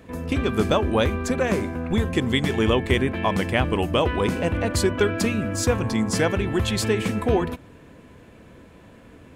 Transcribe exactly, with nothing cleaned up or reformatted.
King of the Beltway today. We're conveniently located on the Capitol Beltway at Exit thirteen, seventeen seventy Ritchie Station Court